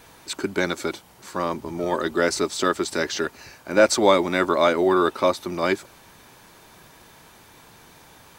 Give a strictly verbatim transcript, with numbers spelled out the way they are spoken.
this could benefit from a more aggressive surface texture, and that's why whenever I order a custom knife,